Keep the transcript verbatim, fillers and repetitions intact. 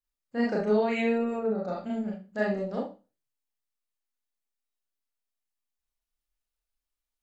なんかどういうのが、うん、来年の